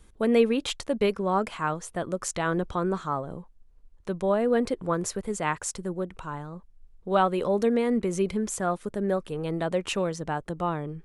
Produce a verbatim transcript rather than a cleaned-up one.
When they reached the big log house that looks down upon the hollow, the boy went at once with his axe to the woodpile, while the older man busied himself with the milking and other chores about the barn.